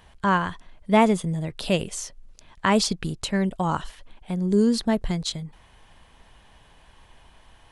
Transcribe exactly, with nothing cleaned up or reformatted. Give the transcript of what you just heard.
Ah, that is another case. I should be turned off and lose my pension.